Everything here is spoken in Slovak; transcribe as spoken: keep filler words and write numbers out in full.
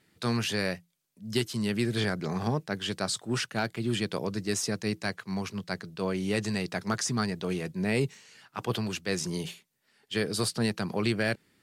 tom, že deti nevydržia dlho, takže tá skúška, keď už je to od desiatej, tak možno tak do jednej, tak maximálne do jednej a potom už bez nich. Že zostane tam Oliver,